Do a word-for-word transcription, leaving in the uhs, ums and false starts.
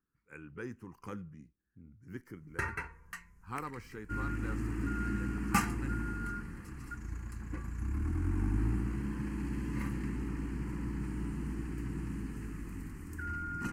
البيت القلبي بذكر الله هرب الشيطان لا يستطيع أن يتحمل.